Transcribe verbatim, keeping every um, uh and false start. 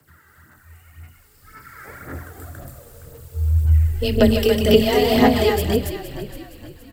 हे बनके तैयार है।